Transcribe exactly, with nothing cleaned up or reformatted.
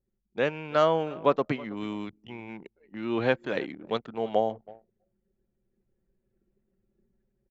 Then now, what topic you think you have like you want to know more?